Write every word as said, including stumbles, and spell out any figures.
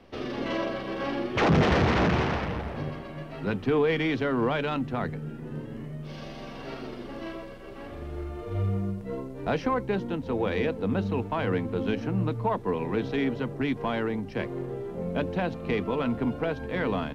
The two eighties are right on target. A short distance away at the missile firing position, the corporal receives a pre-firing check. A test cable and compressed air line